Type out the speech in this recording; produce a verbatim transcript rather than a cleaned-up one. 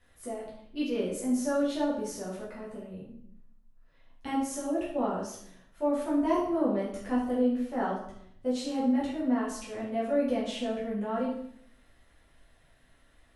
said, "It is, and so it shall be so for Catherine." And so it was, for from that moment Catherine felt that she had met her master and never again showed her naughty